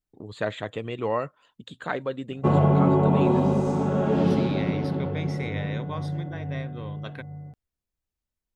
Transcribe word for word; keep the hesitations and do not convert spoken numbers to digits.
Você achar que é melhor e que caiba ali dentro da sua casa também, né. Sim, é isso que eu pensei. Eh, eu gosto muito da ideia do da ca